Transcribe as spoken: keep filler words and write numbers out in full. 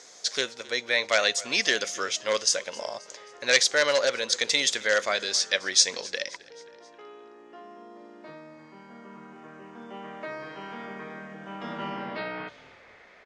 It's clear that the Big Bang violates neither the first nor the second law, and that experimental evidence continues to verify this every single day.